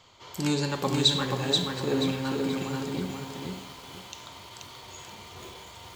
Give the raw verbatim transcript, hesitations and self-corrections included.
ನ್ಯೂಸನ್ನು publish ಮಾಡಿದ್ದಾರೆ.